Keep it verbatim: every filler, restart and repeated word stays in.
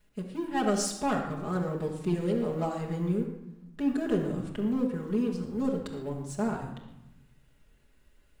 If you have a spark of honorable feeling alive in you, be good enough to move your leaves a little to one side.